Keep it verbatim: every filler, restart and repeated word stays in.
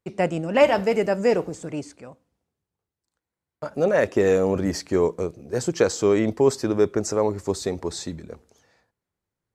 cittadino. Lei ravvede davvero questo rischio? Ma non è che è un rischio, è successo in posti dove pensavamo che fosse impossibile.